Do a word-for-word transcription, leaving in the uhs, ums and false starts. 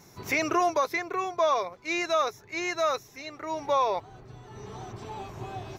Sin rumbo, sin rumbo. Idos, idos, sin rumbo.